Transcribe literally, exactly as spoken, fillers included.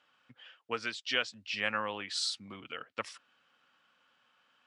Was it's just generally smoother. The f